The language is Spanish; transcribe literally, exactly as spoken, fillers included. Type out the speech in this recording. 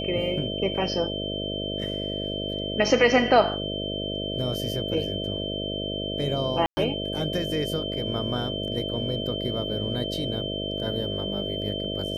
¿Qué, qué pasó? ¿No se presentó? No, sí se presentó. Sí. Pero ¿vale? an antes de eso, que mamá le comentó que iba a haber una china. Todavía mamá vivía, que en paz